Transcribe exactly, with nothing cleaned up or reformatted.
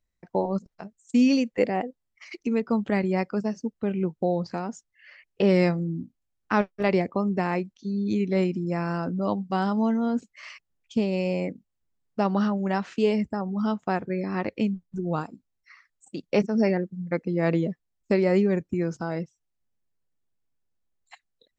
cosa, sí, literal. Y me compraría cosas súper lujosas. em, Hablaría con Daiki y le diría, no, vámonos, que vamos a una fiesta, vamos a farrear en Dubái. Sí, eso sería lo primero que yo haría. Sería divertido, ¿sabes?